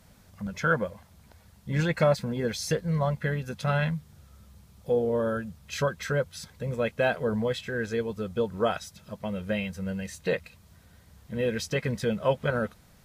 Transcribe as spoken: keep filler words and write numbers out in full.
on the turbo. Usually costs from either sitting long periods of time or short trips, things like that, where moisture is able to build rust up on the vanes and then they stick. And they either stick into an open or